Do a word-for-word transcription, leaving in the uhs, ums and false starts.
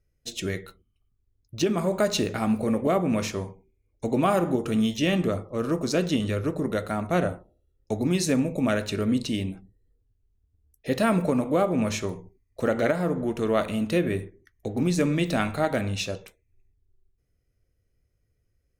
kicweka. Gyemaho kakye aha mukono gwa bumosho oguma aha ruguuto nyigyendwa orurikuza Jinja rurikuruga Kampala ogumizemu kumara kilomita ina. Heta aha mukono gwa bumosho kuragara aha ruguuto rwa Entebbe ogumizemu mita nkaaga n'ishatu.